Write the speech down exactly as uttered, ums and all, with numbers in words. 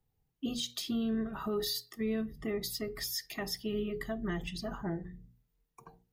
Each team hosts three of their six Cascadia Cup matches at home.